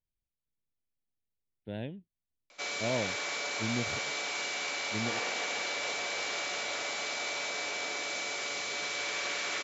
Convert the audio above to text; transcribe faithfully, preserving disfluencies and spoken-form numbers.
فاهم؟ اه. المخ لان